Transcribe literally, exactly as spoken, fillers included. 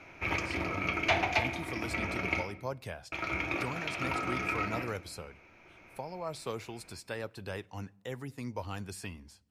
Thank you for listening to the Poly Podcast. Join us next week for another episode. Follow our socials to stay up to date on everything behind the scenes.